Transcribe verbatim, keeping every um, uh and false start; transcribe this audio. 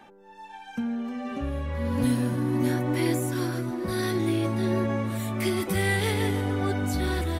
눈앞에서 날리는 그대 옷자락